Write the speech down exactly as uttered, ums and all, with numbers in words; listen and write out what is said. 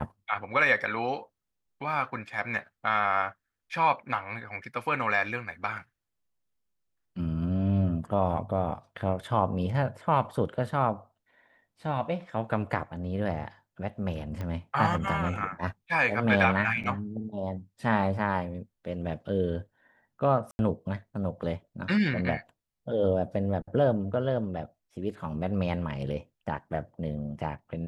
อ่าผมก็เลยอยากจะรู้ว่าคุณแชมป์เนี่ยอ่าชอบหนังของคริสโตเฟอร์โนแลนเรื่องไหนบ้างอืมก็ก็เขาชอบมีถ้าชอบสุดก็ชอบชอบเอ๊ะเขากำกับอันนี้ด้วยอะแบทแมนใช่ไหมอ่ถ้าผมจำไม่าผิดนะใช่แบครับ The ทแมน Dark นะ Knight แบทเนาะแมนใช่ใช่เป็นแบบเออก็สนุกนะสนุกเลยเนาะอืมอืมเป็นแบบเออแบบเป็นแบบเริ่มก็เริ่มแบบชีวิตของแบทแมนใหม่เลยจากแบบหนึ่งจากเป็น